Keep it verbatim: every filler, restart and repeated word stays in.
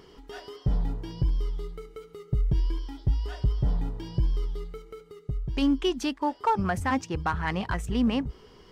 पिंकी जेको को मसाज के बहाने असली में